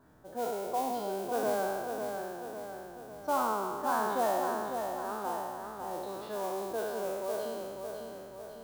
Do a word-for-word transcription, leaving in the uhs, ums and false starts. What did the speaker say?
可以恭喜这个上看选来主持我们这次的国庆。